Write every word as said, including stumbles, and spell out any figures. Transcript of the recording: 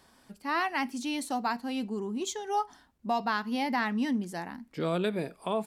تر نتیجه صحبت‌های گروهیشون رو با بقیه در میون میذارن. جالبه. آف